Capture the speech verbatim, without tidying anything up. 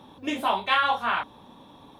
หนึ่งสองเก้าค่ะ